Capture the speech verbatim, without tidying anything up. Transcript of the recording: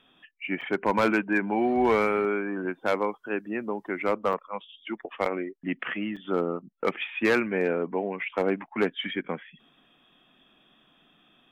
J'ai fait pas mal de démos, euh, ça avance très bien, donc j'ai hâte d'entrer en studio pour faire les, les prises euh, officielles, mais euh, bon, je travaille beaucoup là-dessus ces temps-ci.